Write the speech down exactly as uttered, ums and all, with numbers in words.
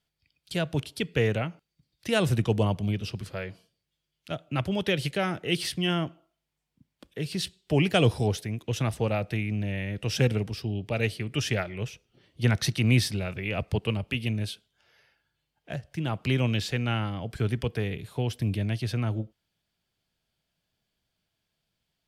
Και από εκεί και πέρα, τι άλλο θετικό μπορούμε να πούμε για το Shopify? Να πούμε ότι αρχικά έχεις, μια... έχεις πολύ καλό hosting όσον αφορά την... το server που σου παρέχει ούτως ή άλλως, για να ξεκινήσεις δηλαδή από το να πήγαινες ε, τι να πλήρωνες ένα οποιοδήποτε hosting για να έχεις ένα